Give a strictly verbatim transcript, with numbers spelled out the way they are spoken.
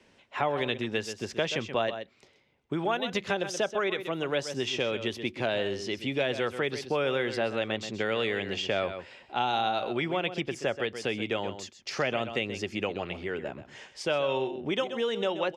how we're going to do this discussion, but we wanted to kind of separate it from the rest of the show just because if you guys are afraid of spoilers, as I mentioned earlier in the show, uh, we want to keep it separate so you don't tread on things if you don't want to hear them. So we don't really know what